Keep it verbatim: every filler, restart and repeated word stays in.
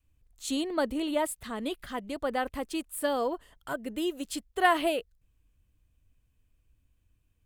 चीनमधील या स्थानिक खाद्यपदार्थाची चव अगदी विचित्र आहे.